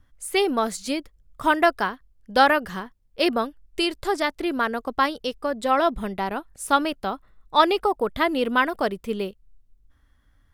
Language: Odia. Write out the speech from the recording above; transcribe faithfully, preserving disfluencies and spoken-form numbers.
ସେ ମସଜିଦ୍, ଖଣ୍ଡକା, ଦରଘା ଏବଂ ତୀର୍ଥଯାତ୍ରୀମାନଙ୍କ ପାଇଁ ଏକ ଜଳଭଣ୍ଡାର ସମେତ ଅନେକ କୋଠା ନିର୍ମାଣ କରିଥିଲେ ।